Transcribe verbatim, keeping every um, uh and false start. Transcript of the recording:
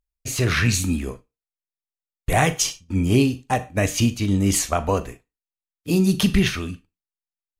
жизнью. Пять дней относительной свободы. И не кипишуй.